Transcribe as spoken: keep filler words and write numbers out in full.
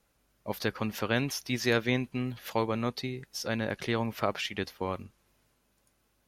Auf der Konferenz, die Sie erwähnten, Frau Banotti, ist eine Erklärung verabschiedet worden.